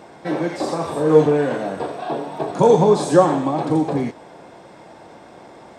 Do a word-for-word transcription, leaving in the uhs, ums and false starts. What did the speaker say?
Good stuff right over there. Co-host drum, Marco P.